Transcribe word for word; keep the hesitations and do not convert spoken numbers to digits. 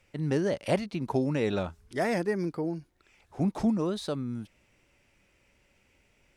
Med, er det din kone, eller? Ja, ja, det er min kone. Hun kunne noget, som